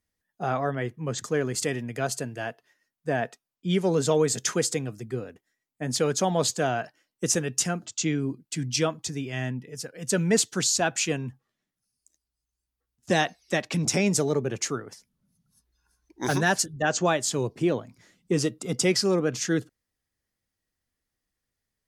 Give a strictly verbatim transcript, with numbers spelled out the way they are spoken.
uh, or may most clearly stated in Augustine, that that evil is always a twisting of the good. And so it's almost uh, it's an attempt to to jump to the end. It's a, it's a misperception that that contains a little bit of truth. Mm-hmm. And that's that's why it's so appealing. Is it it takes a little bit of truth,